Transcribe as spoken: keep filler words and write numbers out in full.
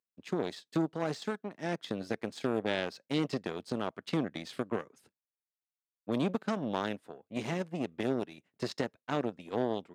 choice to apply certain actions that can serve as antidotes and opportunities for growth. When you become mindful, you have the ability to step out of the old